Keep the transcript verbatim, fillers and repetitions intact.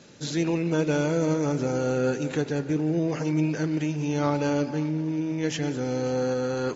ينزل الملائكة بالروح من أمره على من يشاء